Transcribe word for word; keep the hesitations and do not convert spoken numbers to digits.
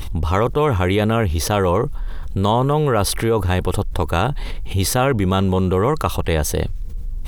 ভাৰতৰ হাৰিয়ানাৰ হিছাৰৰ ন নং ৰাষ্ট্ৰীয় ঘাইপথত থকা হিছাৰ বিমানবন্দৰৰ কাষতে আছে।